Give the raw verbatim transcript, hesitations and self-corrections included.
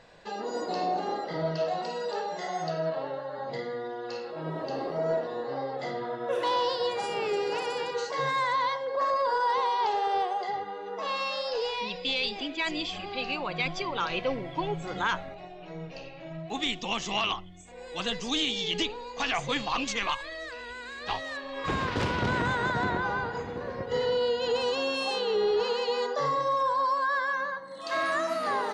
你爹已经将你许配给我家舅老爷的五公子了。不必多说了，我的主意已定，快点回房去吧。走。